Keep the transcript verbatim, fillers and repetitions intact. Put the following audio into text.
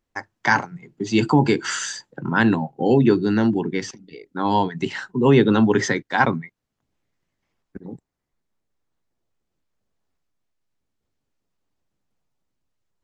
la carne. Pues sí, es como que, hermano, obvio que una hamburguesa, de- no, mentira, obvio que una hamburguesa de carne, ¿no?